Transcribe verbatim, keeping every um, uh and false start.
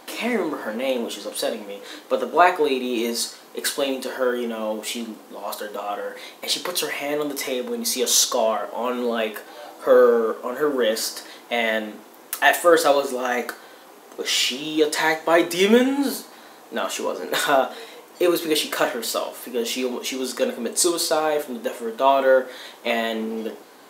can't remember her name, which is upsetting me, but the black lady is explaining to her, you know, she lost her daughter, and she puts her hand on the table, and you see a scar on, like, her, on her wrist, and at first I was like, was she attacked by demons? No, she wasn't. Uh, it was because she cut herself, because she, she was going to commit suicide from the death of her daughter, and